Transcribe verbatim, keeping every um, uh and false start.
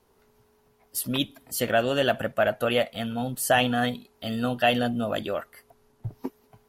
Smith se graduó de la preparatoria en Mount Sinai en Long Island, Nueva York.